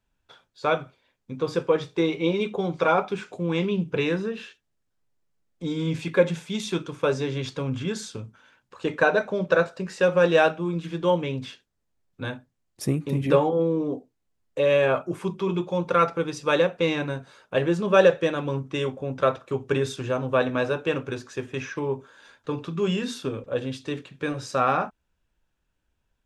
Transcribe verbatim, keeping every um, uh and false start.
sabe? Então você pode ter N contratos com N empresas e fica difícil tu fazer a gestão disso, porque cada contrato tem que ser avaliado individualmente, né? Sim, entendi. Então, é, o futuro do contrato para ver se vale a pena. Às vezes não vale a pena manter o contrato porque o preço já não vale mais a pena, o preço que você fechou. Então, tudo isso a gente teve que pensar